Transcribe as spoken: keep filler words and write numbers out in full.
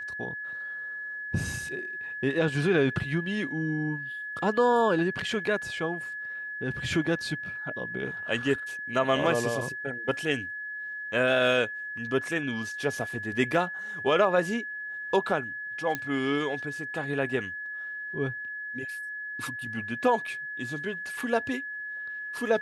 trop. C'est- Et R deux O, il avait pris Yumi ou... Ah non, il avait pris Shogat, je suis un ouf. Il avait pris Shogat sup. Non mais... Aguette. Oh Normalement, là c'est là. censé faire une botlane. Euh, une botlane où, tu vois, ça fait des dégâts. Ou alors, vas-y, au calme. Tu vois, on peut, on peut essayer de carrer la game. Ouais. Mais il faut qu'ils buildent de tank. Ils ont build full A P. Full